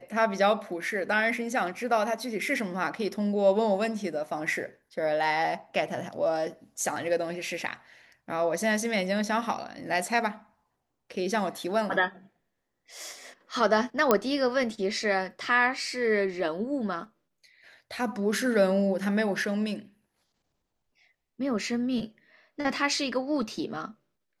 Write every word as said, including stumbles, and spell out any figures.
它比较普适。当然是你想知道它具体是什么的话，可以通过问我问题的方式，就是来 get 它。我想的这个东西是啥？然后我现在心里面已经想好了，你来猜吧，可以向我提问了。好的，好的。那我第一个问题是，它是人物吗？它不是人物，它没有生命。没有生命。那它是一个物体吗？